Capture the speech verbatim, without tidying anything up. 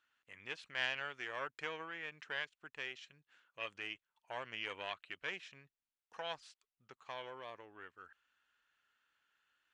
In this manner the artillery and transportation of the Army of Occupation crossed the Colorado River.